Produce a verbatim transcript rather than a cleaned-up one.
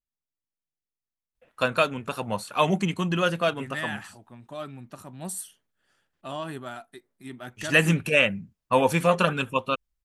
كان قائد منتخب مصر، او ممكن يكون دلوقتي قائد منتخب جناح مصر. وكان قائد منتخب مصر. اه يبقى يبقى مش لازم الكابتن. كان، هو في فتره من الفترات